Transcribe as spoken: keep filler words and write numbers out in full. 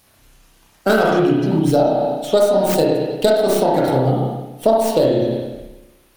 un rue de Poulouza, soixante-sept, quatre cent quatre-vingts, Forstfeld